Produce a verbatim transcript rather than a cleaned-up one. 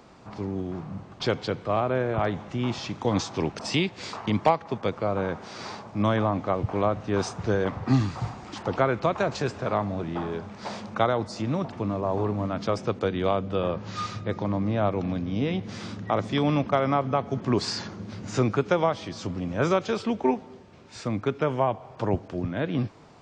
cercetare, I T și construcții. Impactul pe care noi l-am calculat este și pe care toate aceste ramuri care au ținut până la urmă în această perioadă economia României ar fi unul care n-ar da cu plus. Sunt câteva, și subliniez acest lucru, sunt câteva propuneri